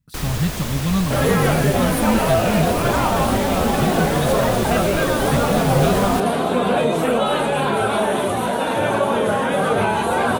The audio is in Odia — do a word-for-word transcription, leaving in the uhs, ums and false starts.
ଶହେ ଚଉବନ ନମ୍ବର ନିର୍ବାଚନ